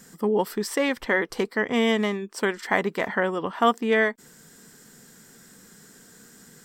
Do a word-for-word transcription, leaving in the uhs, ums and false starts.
the wolf who saved her take her in and sort of try to get her a little healthier.